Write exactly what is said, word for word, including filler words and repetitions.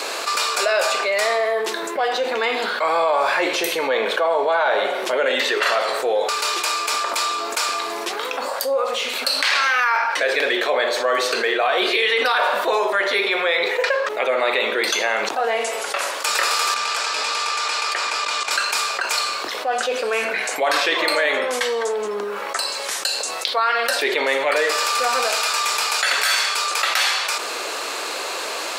Hello, chicken. One chicken wing. Oh, I hate chicken wings. Go away. I'm going to use it with my fork. A quarter of a chicken wing. Ah. There's going to be comments roasting me like, he's using knife and fork for a chicken wing. I don't like getting greasy hands. Oh, they. One chicken wing. One chicken wing. Mm. Brownie. Chicken wing, Holly. Yeah,